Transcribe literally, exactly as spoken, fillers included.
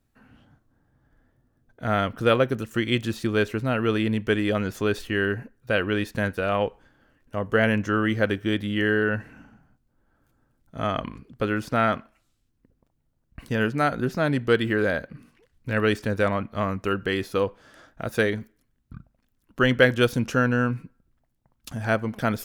Because um, I look at the free agency list, there's not really anybody on this list here that really stands out. You know, Brandon Drury had a good year, um, but there's not, yeah, there's not, there's not anybody here that that really stands out on, on third base. So I'd say bring back Justin Turner, have him kind of